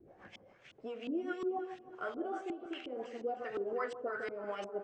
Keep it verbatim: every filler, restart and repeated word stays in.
give you a little sneak peek into what the rewards program was